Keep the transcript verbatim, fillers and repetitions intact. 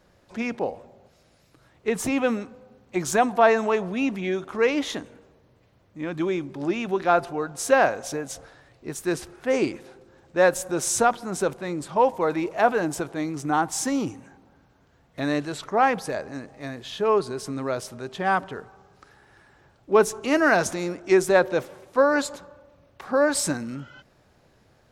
people. It's even exemplified in the way we view creation. You know, do we believe what God's Word says? It's, it's this faith that's the substance of things hoped for, the evidence of things not seen. And it describes that, and, and it shows us in the rest of the chapter. What's interesting is that the first person